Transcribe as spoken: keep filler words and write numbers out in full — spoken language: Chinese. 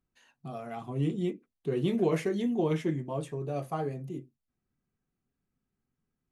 呃，然后英英对英国是英国是羽毛球的发源地。